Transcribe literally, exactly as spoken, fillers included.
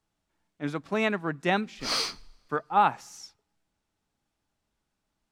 It was a plan of redemption for us.